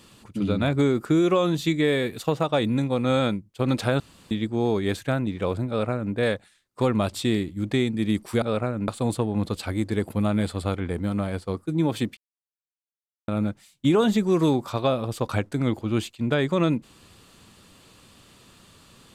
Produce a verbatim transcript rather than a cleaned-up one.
구조잖아요. 음. 그 그런 식의 서사가 있는 거는 저는 자연스러운 일이고 예술이 하는 일이라고 생각을 하는데 그걸 마치 유대인들이 구약을 하는 낙성서 보면서 자기들의 고난의 서사를 내면화해서 끊임없이 비하는 이런 식으로 가서 갈등을 고조시킨다. 이거는